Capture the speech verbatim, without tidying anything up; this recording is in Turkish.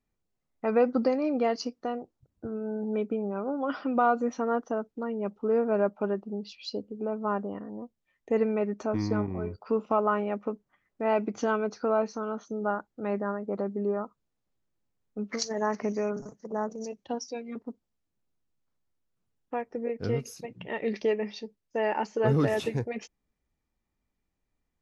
Ya ve bu deneyim gerçekten ım, mi bilmiyorum ama bazı insanlar tarafından yapılıyor ve rapor edilmiş bir şekilde var yani. Derin meditasyon, Hmm. uyku falan yapıp veya bir travmatik olay sonrasında meydana gelebiliyor. Bunu merak ediyorum mesela. Bir meditasyon yapıp farklı bir ülkeye Evet. gitmek, e, ülkeye demişim. Veya astral seyahate Ülke. gitmek